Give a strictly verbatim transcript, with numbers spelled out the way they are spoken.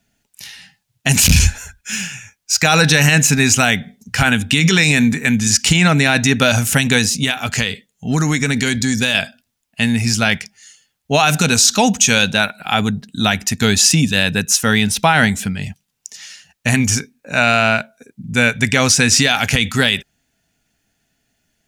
And Scarlett Johansson is like kind of giggling and, and is keen on the idea, but her friend goes, yeah, okay, what are we going to go do there? And he's like, well, I've got a sculpture that I would like to go see there that's very inspiring for me. And uh, the, the girl says, yeah, okay, great.